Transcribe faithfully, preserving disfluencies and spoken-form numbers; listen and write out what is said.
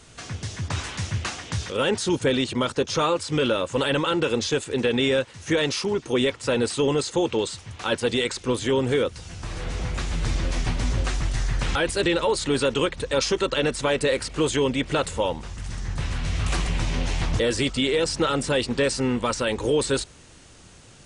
Rein zufällig machte Charles Miller von einem anderen Schiff in der Nähe für ein Schulprojekt seines Sohnes Fotos, als er die Explosion hört. Als er den Auslöser drückt, erschüttert eine zweite Explosion die Plattform. Er sieht die ersten Anzeichen dessen, was ein großes